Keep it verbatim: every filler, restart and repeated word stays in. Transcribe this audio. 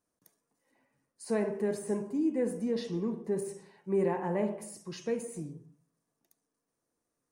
Suenter sentidas diesch minutas mira Alex puspei si.